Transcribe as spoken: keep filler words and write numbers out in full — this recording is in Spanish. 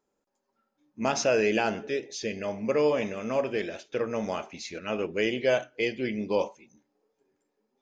Más adelante se nombró en honor del astrónomo aficionado belga Edwin Goffin.